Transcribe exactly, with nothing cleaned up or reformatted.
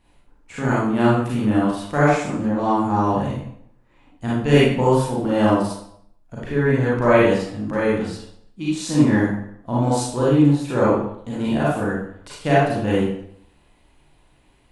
trim young females fresh from their long holiday, and big, boastful males appearing their brightest and bravest, each singer almost splitting his throat in the effort to captivate